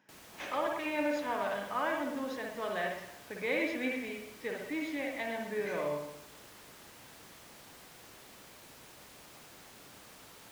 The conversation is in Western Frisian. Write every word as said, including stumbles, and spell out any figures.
Alle keamers hawwe in eigen dûs en toilet, fergees wifi, telefyzje en in bureau.